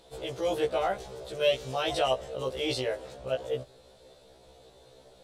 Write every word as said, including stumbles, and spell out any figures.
improve the car to make my job a lot easier, but it